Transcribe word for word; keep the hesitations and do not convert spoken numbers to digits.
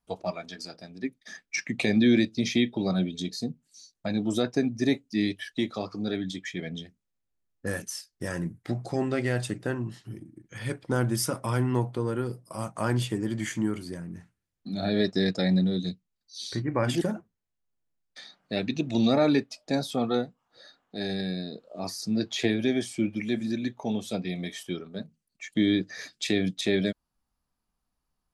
toparlanacak zaten direkt. Çünkü kendi ürettiğin şeyi kullanabileceksin. Hani bu zaten direkt e, Türkiye'yi kalkındırabilecek bir şey bence. Evet, yani bu konuda gerçekten hep neredeyse aynı noktaları, a- aynı şeyleri düşünüyoruz yani. Ya evet evet aynen öyle. Peki Bir de başka? ya bir de bunları hallettikten sonra e, aslında çevre ve sürdürülebilirlik konusuna değinmek istiyorum ben. Çünkü çevre, çevre